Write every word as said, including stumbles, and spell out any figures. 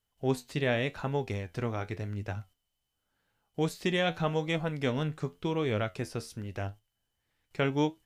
오스트리아의 감옥에 들어가게 됩니다. 오스트리아 감옥의 환경은 극도로 열악했었습니다. 결국